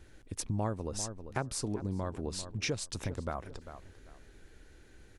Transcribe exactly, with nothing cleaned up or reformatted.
It's marvelous, marvelous absolutely, absolutely marvelous, marvelous, just to think about it.